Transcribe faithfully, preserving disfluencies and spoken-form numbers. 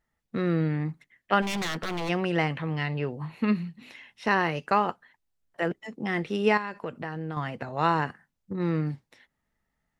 อืม ตอนนี้นะ ตอนนี้ยังมีแรงทำงานอยู่ ใช่ ก็จะเลือกงานที่ยาก กดดันหน่อย แต่ว่า อืม